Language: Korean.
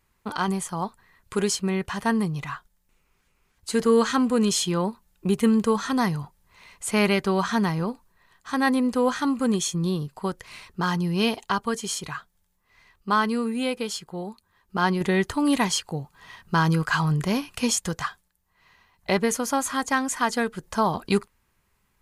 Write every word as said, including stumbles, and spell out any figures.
안에서 부르심을 받았느니라. 주도 한 분이시요 믿음도 하나요 세례도 하나요 하나님도 한 분이시니 곧 만유의 아버지시라. 만유 위에 계시고 만유를 통일하시고 만유 가운데 계시도다. 에베소서 사 장 사 절부터 육